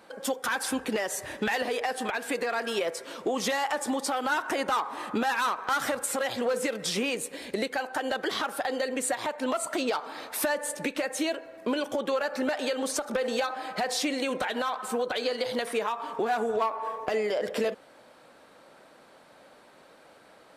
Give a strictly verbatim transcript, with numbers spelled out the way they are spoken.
توقعت في مكناس مع الهيئات ومع الفيدراليات وجاءت متناقضة مع آخر تصريح الوزير التجهيز اللي كان قالنا بالحرف أن المساحات المسقية فاتت بكثير من القدرات المائية المستقبلية. هذا الشيء اللي وضعنا في الوضعية اللي احنا فيها، وها هو الكلام.